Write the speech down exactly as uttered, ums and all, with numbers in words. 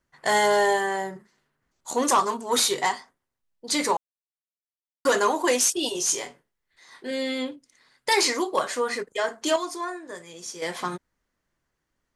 呃，红枣能补血，这种可能会信一些。嗯，但是如果说是比较刁钻的那些方，